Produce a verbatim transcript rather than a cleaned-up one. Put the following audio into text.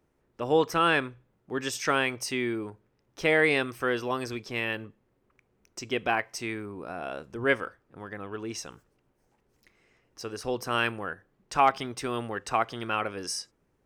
the whole time we're just trying to carry him for as long as we can to get back to uh, the river, and we're going to release him. So this whole time we're talking to him, we're talking him out of his